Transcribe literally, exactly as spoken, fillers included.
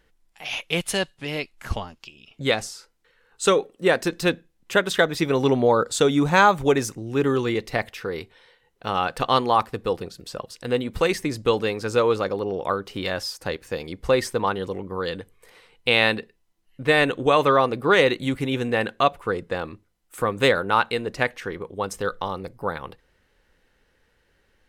it's a bit clunky. Yes. So, yeah, to, to try to describe this even a little more, so you have what is literally a tech tree uh, to unlock the buildings themselves. And then you place these buildings as though it was like a little R T S type thing. You place them on your little grid. And then while they're on the grid, you can even then upgrade them from there, not in the tech tree, but once they're on the ground.